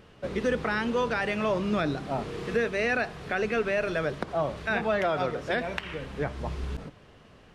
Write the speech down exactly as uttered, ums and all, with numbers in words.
ഇതൊരു പ്രാങ്കോ കാര്യങ്ങളോ ഒന്നുമല്ല, ഇത് വേറെ കളികൾ, വേറെ ലെവൽ.